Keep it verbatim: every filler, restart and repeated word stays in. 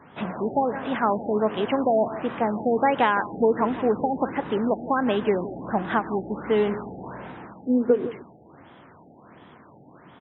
停止收之後四個幾鐘嘅接近最低價，每桶負三十七點六三美元，同客戶結算。嗯